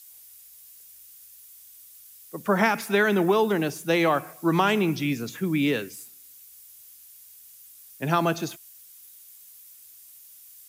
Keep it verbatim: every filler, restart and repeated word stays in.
But perhaps there in the wilderness, they are reminding Jesus who he is and how much his